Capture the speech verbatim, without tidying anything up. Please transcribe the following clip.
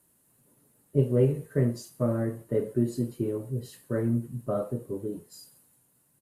It later transpired that Busuttil was framed by the police.